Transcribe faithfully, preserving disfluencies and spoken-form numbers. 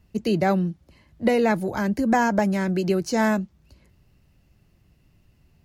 tỷ đồng. Đây là vụ án thứ ba bà Nhàn bị điều tra.